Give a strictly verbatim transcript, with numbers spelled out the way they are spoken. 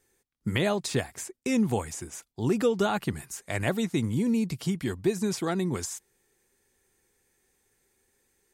Mail checks, invoices, legal documents, and everything you need to keep your business running with